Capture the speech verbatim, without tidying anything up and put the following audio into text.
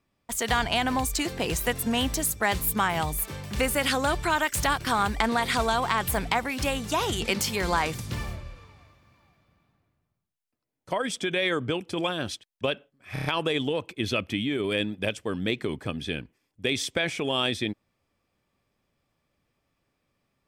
Tested on animals toothpaste that's made to spread smiles. Visit hello products dot com and let Hello add some everyday yay into your life. Cars today are built to last, but how they look is up to you, and that's where Maaco comes in. They specialize in